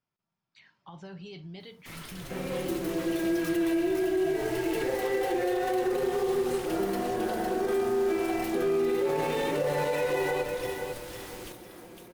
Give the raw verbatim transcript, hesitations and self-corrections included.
Although he admitted drinking